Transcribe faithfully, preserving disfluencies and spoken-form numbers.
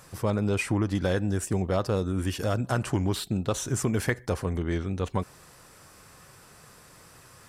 waren in der Schule die Leiden des jungen Werther sich an, antun mussten. Das ist so ein Effekt davon gewesen, dass man